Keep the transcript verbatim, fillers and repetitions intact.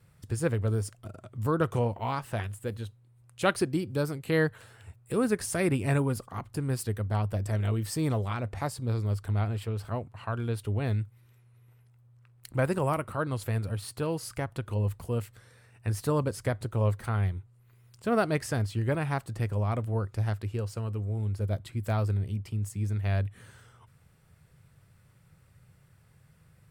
specific, but this uh, vertical offense that just chucks it deep, doesn't care. It was exciting, and it was optimistic about that time. Now, we've seen a lot of pessimism that's come out, and it shows how hard it is to win. But I think a lot of Cardinals fans are still skeptical of Cliff and still a bit skeptical of Keim. Some of that makes sense. You're going to have to take a lot of work to have to heal some of the wounds that that two thousand eighteen season had.